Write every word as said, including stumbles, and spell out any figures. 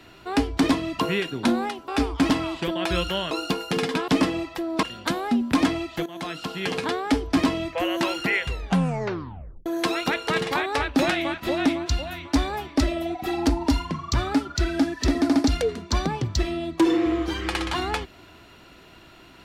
Vido, chama meu nome, chama baixinho, fala no ouvido. Vai, vai, vai, vai, vai, vai, vai. Ai preto, ai preto, ai preto, ai.